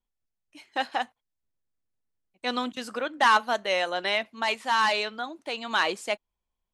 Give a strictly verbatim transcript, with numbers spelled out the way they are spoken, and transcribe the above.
Eu não desgrudava dela, né, mas, ah, eu não tenho mais, você